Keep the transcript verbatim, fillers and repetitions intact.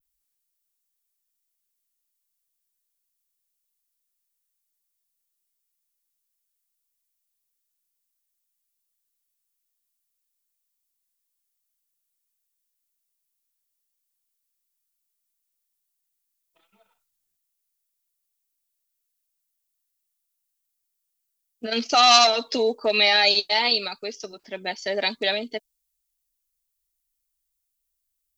Non so tu come hai lei, ma questo potrebbe essere tranquillamente